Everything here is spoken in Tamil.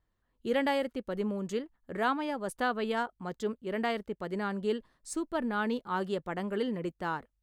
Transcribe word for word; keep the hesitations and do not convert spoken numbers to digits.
இரண்டாயிரத்து பதிமூன்றில் ராமையா வஸ்தாவையா மற்றும் இரண்டாயிரத்து பதினான்கில் சூப்பர் நானி ஆகிய படங்களில் நடித்தார்.